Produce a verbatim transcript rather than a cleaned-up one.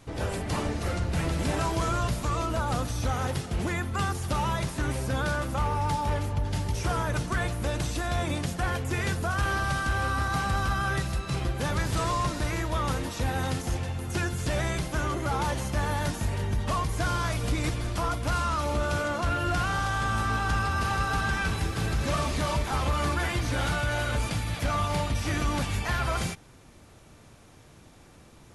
In a world full of strife, we must fight to survive. Try to break the chains that divide. There is only one chance to take the right stance. Hold tight, keep our power alive. Go, go, Power Rangers. Don't you ever